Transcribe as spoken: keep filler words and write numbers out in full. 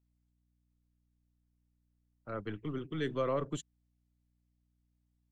हाँ, बिल्कुल बिल्कुल, एक बार और कुछ